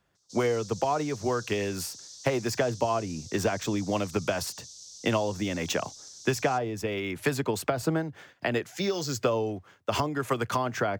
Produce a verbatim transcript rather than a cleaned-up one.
where the body of work is, hey, this guy's body is actually one of the best in all of the N H L. This guy is a physical specimen, and it feels as though the hunger for the contract